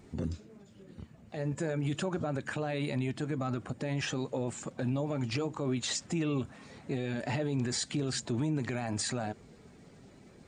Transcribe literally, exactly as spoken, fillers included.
And um, you talk about the clay, and you talk about the potential of uh, Novak Djokovic still uh, having the skills to win the Grand Slam.